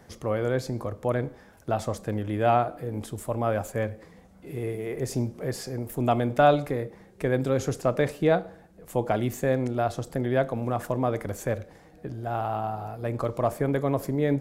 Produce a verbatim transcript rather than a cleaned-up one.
Los proveedores incorporen la sostenibilidad en su forma de hacer. Eh, es, es fundamental que, que dentro de su estrategia focalicen la sostenibilidad como una forma de crecer. La, la incorporación de conocimiento